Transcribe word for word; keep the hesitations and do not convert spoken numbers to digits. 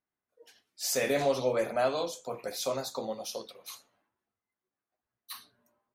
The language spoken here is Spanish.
Seremos gobernados por personas como nosotros.